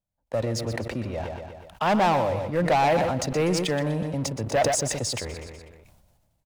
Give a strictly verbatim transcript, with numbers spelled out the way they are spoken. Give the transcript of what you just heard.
that is Wikipedia. I'm Alloy, your guide on today's journey into the depths of history.